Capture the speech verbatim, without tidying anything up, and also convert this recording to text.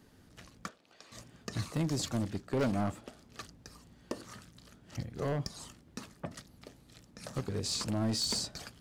I think this is going to be good enough. Here you go. Look at this nice